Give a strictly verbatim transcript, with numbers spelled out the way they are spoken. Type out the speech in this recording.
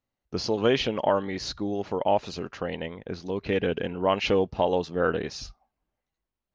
The Salvation Army School for Officer Training is located in Rancho Palos Verdes.